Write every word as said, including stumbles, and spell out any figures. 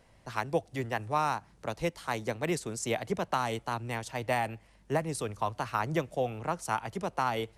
ทหารบกยืนยันว่าประเทศไทยยังไม่ได้สูญเสียอธิปไตยตามแนวชายแดนและในส่วนของทหารยังคงรักษาอธิปไตย